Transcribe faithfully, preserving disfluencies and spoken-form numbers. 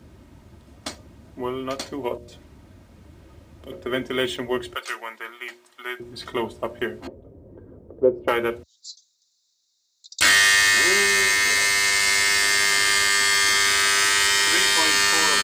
Well, not too hot. But the ventilation works better when the lid, lid is closed up here. Let's try that.